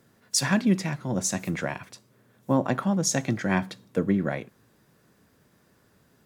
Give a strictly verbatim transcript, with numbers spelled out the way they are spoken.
So how do you tackle a second draft? Well, I call the second draft the rewrite.